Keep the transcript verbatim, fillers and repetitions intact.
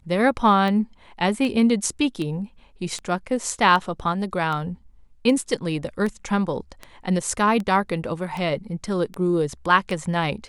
Thereupon, as he ended speaking, he struck his staff upon the ground. Instantly the earth trembled, and the sky darkened overhead until it grew as black as night.